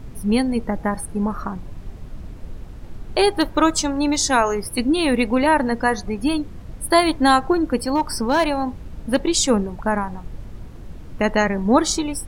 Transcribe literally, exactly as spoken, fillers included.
сменный татарский махан. Это, впрочем, не мешало Евстигнею регулярно каждый день ставить на огонь котелок с варевом, запрещенным Кораном. Татары морщились